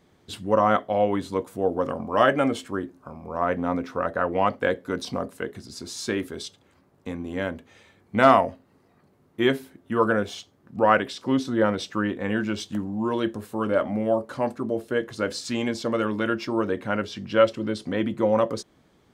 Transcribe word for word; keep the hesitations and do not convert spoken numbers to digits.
It's what I always look for, whether I'm riding on the street or I'm riding on the track. I want that good snug fit because it's the safest in the end. Now, if you are going to ride exclusively on the street and you're just, you really prefer that more comfortable fit, because I've seen in some of their literature where they kind of suggest with this maybe going up a